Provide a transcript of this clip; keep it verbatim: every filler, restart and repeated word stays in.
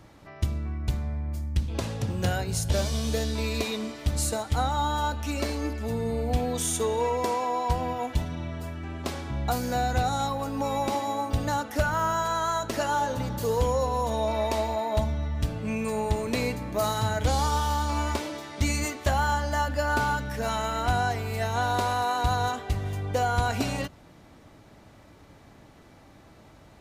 Nais lang dalhin sa aking puso ang larawan mong nakakalito, ngunit parang di talaga kaya dahil